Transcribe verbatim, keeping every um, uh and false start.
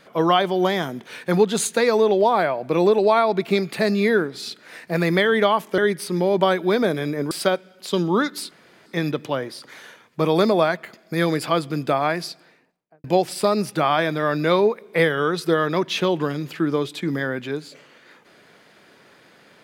arrival land, and we'll just stay a little while. But a little while became ten years, and they married off, married some Moabite women and, and set some roots into place. But Elimelech, Naomi's husband, dies. Both sons die, and there are no heirs. There are no children through those two marriages.